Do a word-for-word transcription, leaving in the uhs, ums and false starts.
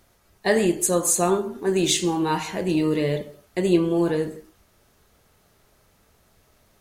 Ad yettaḍsa, ad yecmumeḥ, ad yurar, ad yemmured.